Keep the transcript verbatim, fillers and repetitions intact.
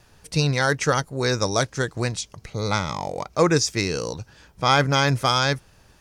fifteen-yard truck with electric winch plow. Otisfield, five nine five,